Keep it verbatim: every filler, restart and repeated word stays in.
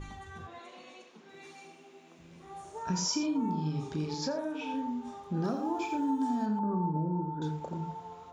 Осенние пейзажи, наложенные на музыку.